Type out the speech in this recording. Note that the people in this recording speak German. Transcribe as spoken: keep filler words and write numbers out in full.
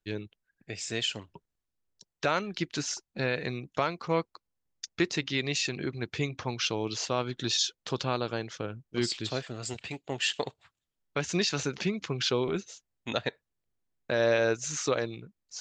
Ich sehe schon. Dann gibt es äh, in Bangkok, bitte geh nicht in irgendeine Ping-Pong-Show. Das war wirklich totaler Reinfall. Was zum Wirklich. Teufel, was ist eine Ping-Pong-Show? Weißt du nicht, was eine Ping-Pong-Show ist? Nein. Äh, es ist so ein